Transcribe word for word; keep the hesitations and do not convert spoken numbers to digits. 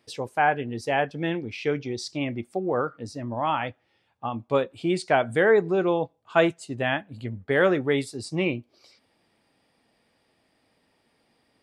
visceral fat in his abdomen. We showed you a scan before, his M R I, um, but he's got very little height to that. He can barely raise his knee.